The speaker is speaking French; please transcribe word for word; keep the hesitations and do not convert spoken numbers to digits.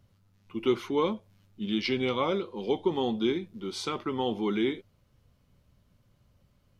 Toutefois, il est général recommandé de simplement voler